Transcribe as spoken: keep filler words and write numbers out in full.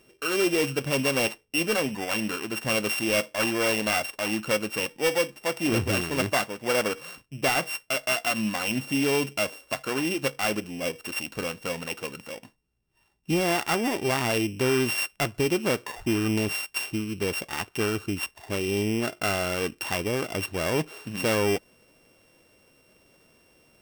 early days of the pandemic, even on Grindr, it was kind of a C F, are you wearing a mask? Are you COVID safe? Well, well fuck you, like, that's from the fuck, like, whatever. That's a, a, a minefield of fuckery that I would love to see put on film in a COVID film. Yeah, I won't lie, there's a bit of a queerness to this actor who's playing uh, Tyler as well, mm-hmm. so...